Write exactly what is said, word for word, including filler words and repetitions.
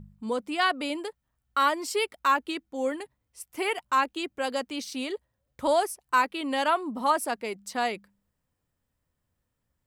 मोतियाबिंद, आंशिक आकि पूर्ण, स्थिर आकि प्रगतिशील, ठोस आकि नरम भऽ सकैत छैक।